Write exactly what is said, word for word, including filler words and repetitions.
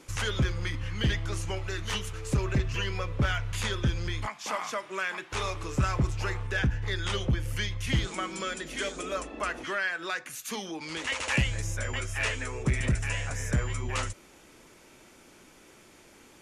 feeling me. Niggas want that juice, so they dream about killing me. Chalk, chalk line the club, cause I was draped out in Louis V. Kill my money, double up, I grind like it's two of me. They say what's happening with it, I say we work.